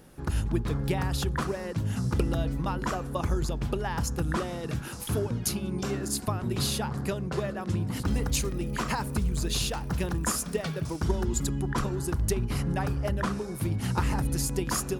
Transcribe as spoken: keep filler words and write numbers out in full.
With a gash of red blood, my love for her's a blast of lead. Fourteen years, finally shotgun wet. I mean, literally have to use a shotgun instead of a rose to propose a date, night and a movie. I have to stay still